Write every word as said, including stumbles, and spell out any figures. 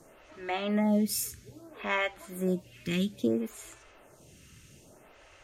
Manos Hadzidakis.